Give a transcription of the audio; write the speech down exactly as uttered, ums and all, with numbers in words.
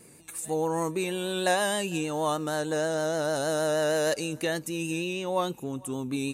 يكفر بالله وملائكته وكتبه